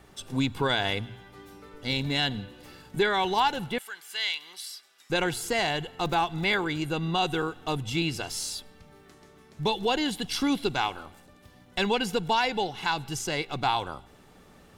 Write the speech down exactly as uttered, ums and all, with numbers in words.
we pray. Amen. There are a lot of different things that are said about Mary, the mother of Jesus. But what is the truth about her? And what does the Bible have to say about her?